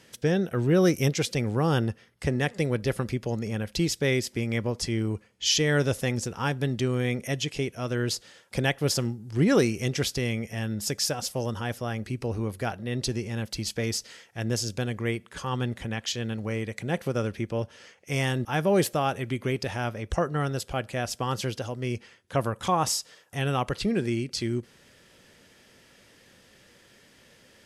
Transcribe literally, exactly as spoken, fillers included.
It's been a really interesting run connecting with different people in the N F T space, being able to share the things that I've been doing, educate others, connect with some really interesting and successful and high-flying people who have gotten into the N F T space. And this has been a great common connection and way to connect with other people. And I've always thought it'd be great to have a partner on this podcast, sponsors to help me cover costs, and an opportunity to